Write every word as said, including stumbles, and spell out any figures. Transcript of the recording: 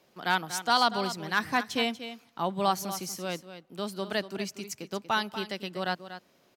ráno vstala, boli sme na chate a obola som si svoje dosť dobré turistické topánky, také Gora